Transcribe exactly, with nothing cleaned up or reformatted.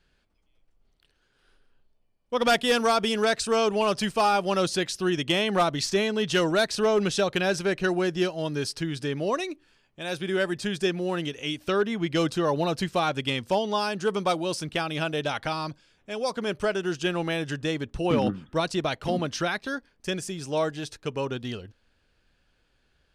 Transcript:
Welcome back in. Robbie and Rexrode, one oh two point five, one oh six point three The Game. Robbie Stanley, Joe Rexrode, Michelle Knezovic here with you on this Tuesday morning. And as we do every Tuesday morning at eight thirty, we go to our one oh two point five The Game phone line, driven by Wilson County Hyundai dot com. And welcome in Predators General Manager David Poile, mm-hmm. brought to you by Coleman Tractor, Tennessee's largest Kubota dealer.